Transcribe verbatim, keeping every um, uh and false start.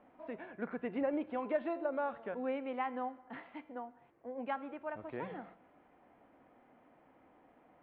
C'est le côté dynamique et engagé de la marque. Oui, mais là, non. non. On garde l'idée pour la okay. prochaine?